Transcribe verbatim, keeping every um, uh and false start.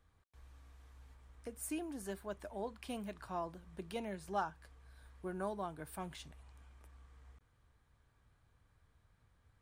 It seemed as if what the old king had called beginner's luck were no longer functioning.